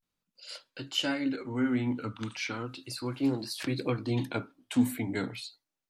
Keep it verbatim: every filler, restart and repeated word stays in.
A child wearing a blue shirt is walking on the street holding up two fingers.